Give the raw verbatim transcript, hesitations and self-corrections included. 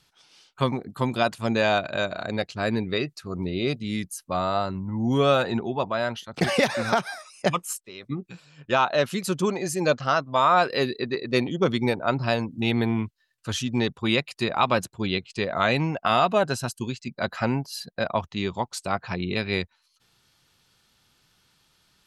komme komm gerade von der äh, einer kleinen Welttournee, die zwar nur in Oberbayern stattgefunden hat, trotzdem. Ja, äh, viel zu tun ist in der Tat wahr. Äh, den überwiegenden Anteil nehmen verschiedene Projekte, Arbeitsprojekte ein. Aber, das hast du richtig erkannt, äh, auch die Rockstar-Karriere